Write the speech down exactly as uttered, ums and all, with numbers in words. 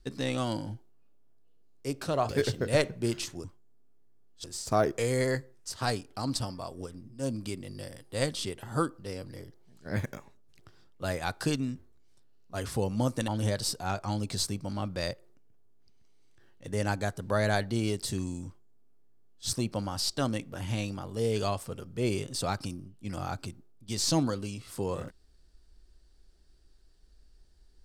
that thing on. It cut off action. That bitch was just tight. Air tight. I'm talking about wasn't nothing getting in there. That shit hurt damn near. Damn. Like I couldn't. Like for a month, and I only had to. I only could sleep on my back. And then I got the bright idea to sleep on my stomach, but hang my leg off of the bed so I can, you know, I could get some relief for. Right.